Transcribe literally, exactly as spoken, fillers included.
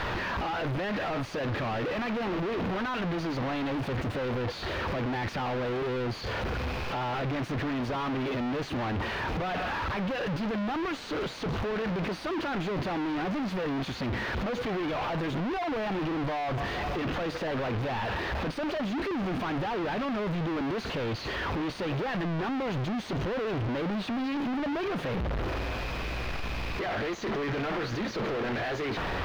uh, event of said card. And again, we, we're not in the business of laying eight fifty favorites like Max Holloway is uh, against the Korean Zombie in this one. But I get, do the numbers support it? Because sometimes you'll tell me, I think it's very interesting, most people go, oh, there's no way I'm going to get involved in a price tag like that. But sometimes you can even find value. I don't know if you do in this case, where you say, yeah, the numbers do support it. Maybe you should be even a bigger favorite. Yeah, basically the numbers do support him as a